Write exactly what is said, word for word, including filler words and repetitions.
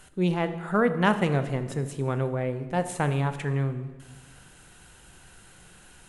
We had heard nothing of him since he went away that sunny afternoon.